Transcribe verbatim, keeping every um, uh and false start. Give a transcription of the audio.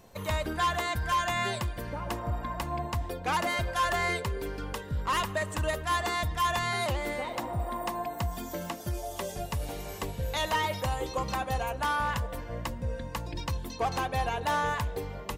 Care, care, care, care, apesure care, care. Elai doi kokabera na, kokabera na.